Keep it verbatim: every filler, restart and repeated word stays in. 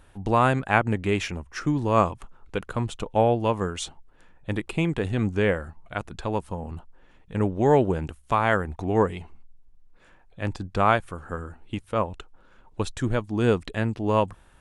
sublime abnegation of true love that comes to all lovers, and it came to him there, at the telephone, in a whirlwind of fire and glory. And to die for her, he felt, was to have lived and loved